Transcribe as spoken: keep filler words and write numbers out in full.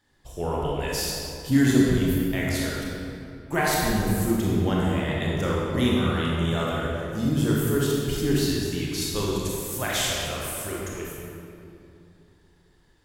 horribleness. Here's a brief excerpt. Grasping the fruit in one hand and the reamer in the other, the user first pierces the exposed flesh of the fruit with